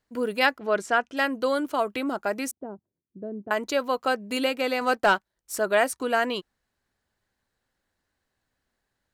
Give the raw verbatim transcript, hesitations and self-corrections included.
भुरग्यांक वर्सांतल्यान दोन फावटीं म्हाका दिसता, दंताचें वखद दिलें गेलें वता सगळ्या स्कुलांनी.